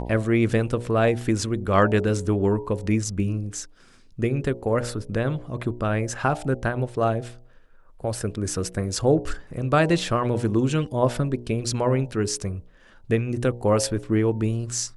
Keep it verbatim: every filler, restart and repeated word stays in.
Every event of life is regarded as the work of these beings. The intercourse with them occupies half the time of life, constantly sustains hope, and by the charm of illusion often becomes more interesting than intercourse with real beings.